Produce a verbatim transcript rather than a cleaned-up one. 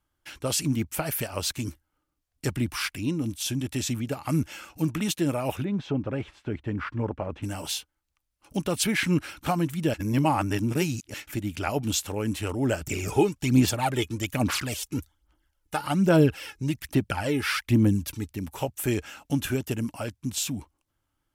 dass ihm die Pfeife ausging. Er blieb stehen und zündete sie wieder an und blies den Rauch links und rechts durch den Schnurrbart hinaus. Und dazwischen kamen wieder nimmeranden Reh für die glaubenstreuen Tiroler, die Hund, die Miserablichen, die ganz Schlechten. Der Anderl nickte beistimmend mit dem Kopfe und hörte dem Alten zu.